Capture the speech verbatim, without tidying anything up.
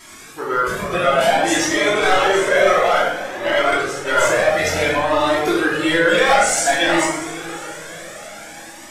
For the happiest game of the happiest day of their life. And it's, uh, it's the happiest game of our life that they're here. Yes! And yes.